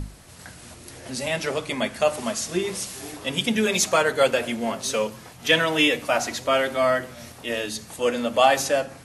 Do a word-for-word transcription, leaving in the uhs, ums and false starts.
His hands are hooking my cuff on my sleeves, and he can do any spider guard that he wants. So generally a classic spider guard is foot in the bicep,